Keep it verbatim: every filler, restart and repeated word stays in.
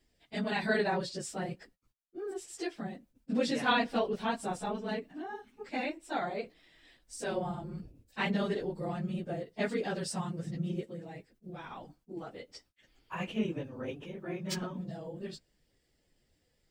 And when I heard it, I was just like, mm, this is different, which is yeah. how I felt with hot sauce. I was like, ah, okay, it's all right. So um, I know that it will grow on me, but every other song was immediately like, wow, love it. I can't even rank it right now. No, there's